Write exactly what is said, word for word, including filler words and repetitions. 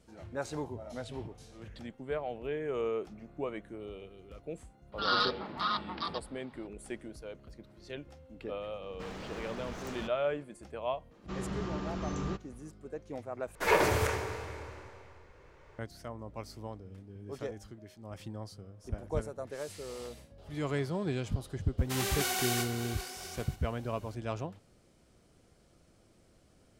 Merci beaucoup, voilà. Merci beaucoup. Euh, je t'ai découvert en vrai, euh, du coup, avec euh, la conf, enfin, depuis trois semaines qu'on sait que ça va presque être officiel. Okay. Euh, j'ai regardé un peu les lives, et cetera. Est-ce qu'il y en a parmi vous qui se disent peut-être qu'ils vont faire de la f... Ouais, tout ça, on en parle souvent de, de, de okay. faire des trucs de, dans la finance. Et ça, pourquoi ça, ça t'intéresse euh... Plusieurs raisons. Déjà, je pense que je peux pas nier le fait que ça peut permettre de rapporter de l'argent.